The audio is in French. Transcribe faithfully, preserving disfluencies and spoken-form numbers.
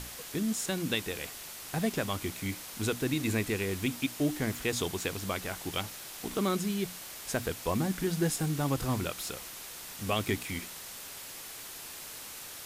Une scène d'intérêt. Avec la banque Q, vous obtenez des intérêts élevés et aucun frais sur vos services bancaires courants. Autrement dit, ça fait pas mal plus de scènes dans votre enveloppe, ça. Banque Q.